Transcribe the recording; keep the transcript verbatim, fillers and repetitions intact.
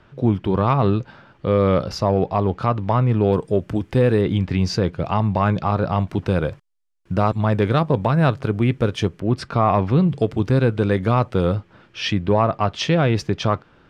cultural s-au alocat banilor o putere intrinsecă. Am bani, am putere. Dar mai degrabă banii ar trebui percepuți ca având o putere delegată și doar aceea este cea